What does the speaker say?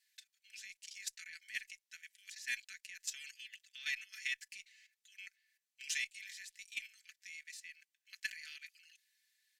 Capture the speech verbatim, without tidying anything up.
musiikkihistorian merkittävin vuosi sen takia, että se on ollut ainoa hetki, kun musiikillisesti innovatiivisin materiaali on ollut